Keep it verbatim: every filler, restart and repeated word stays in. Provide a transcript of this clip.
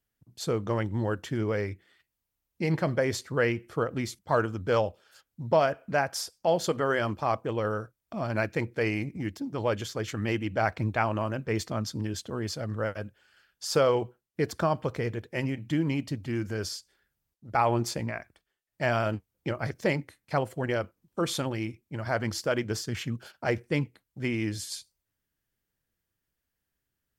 So going more to a income-based rate for at least part of the bill. But that's also very unpopular. Uh, and I think they, you, the legislature may be backing down on it based on some news stories I've read. So it's complicated, and you do need to do this balancing act. And, you know, I think California, personally, you know, having studied this issue, I think these